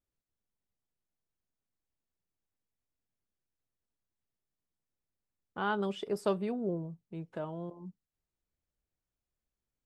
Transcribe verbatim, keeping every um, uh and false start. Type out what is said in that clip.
Ah, não, che- eu só vi o um, então.